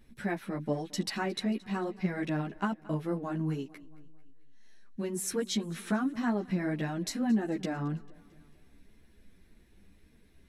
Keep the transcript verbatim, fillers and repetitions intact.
Preferable to titrate paliperidone up over one week. When switching from paliperidone to another done,